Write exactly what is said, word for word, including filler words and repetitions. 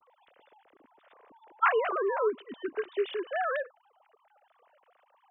I am allergic to superstitious.